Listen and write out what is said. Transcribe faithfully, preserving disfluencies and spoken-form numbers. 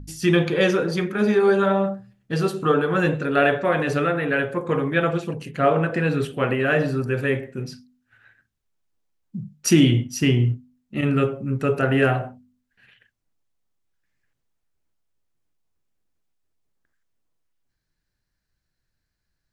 sino que eso, siempre ha sido esa, esos problemas entre la arepa venezolana y la arepa colombiana, pues porque cada una tiene sus cualidades y sus defectos. Sí, sí, en, lo- en totalidad.